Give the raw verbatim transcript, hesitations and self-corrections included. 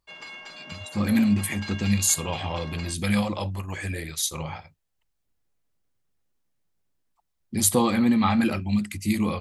مستوى امينيم ده في حته تانية الصراحه، بالنسبه لي هو الاب الروحي ليا الصراحه. مستوى امينيم عامل البومات كتير